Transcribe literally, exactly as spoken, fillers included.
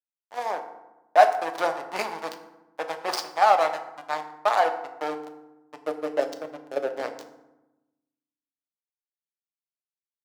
And that's the Johnny Davis that they're missing out on it in ninety-five because, because they got so much better hits.